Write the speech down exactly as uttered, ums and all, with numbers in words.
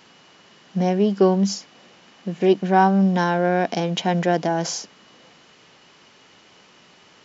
Mary Gomes Vikram Nair and Chandra Das